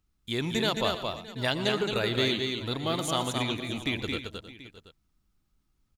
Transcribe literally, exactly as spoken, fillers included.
എന്തിനാപ്പാ ഞങ്ങളുടെ ഡ്രൈവേയിൽ നിർമ്മാണ സാമഗ്രികൾ കൂട്ടിയിട്ടത്?